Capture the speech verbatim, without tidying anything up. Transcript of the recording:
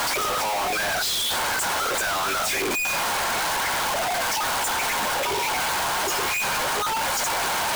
the whole mass, down nothing.